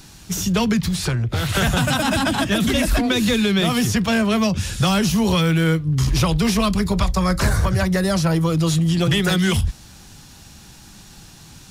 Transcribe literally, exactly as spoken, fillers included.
Accident mais tout seul. Et après il se fout de ma gueule le mec. Non mais c'est pas vraiment. Non un jour euh, le genre deux jours après qu'on parte en vacances, première galère, j'arrive dans une ville en Italie. Un mur.